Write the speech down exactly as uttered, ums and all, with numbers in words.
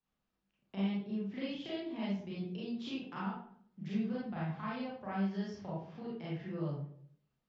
and inflation has been inching up driven by higher prices for food and fuel